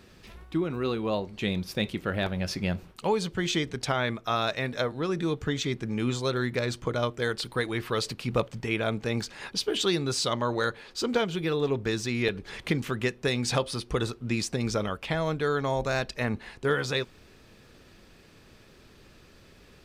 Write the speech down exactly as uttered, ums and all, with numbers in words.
Doing really well, James. Thank you for having us again. Always appreciate the time, uh, and I uh, really do appreciate the newsletter you guys put out there. It's a great way for us to keep up to date on things, especially in the summer where sometimes we get a little busy and can forget things. Helps us put these things on our calendar and all that, and there is a